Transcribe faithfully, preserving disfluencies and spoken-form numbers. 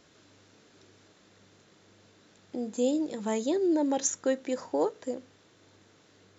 день военно морской пехоты